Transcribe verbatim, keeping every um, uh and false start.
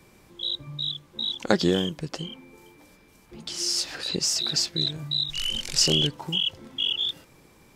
Ok, il est pété. Mais qu'est-ce que c'est quoi ce bruit là? Personne de coup.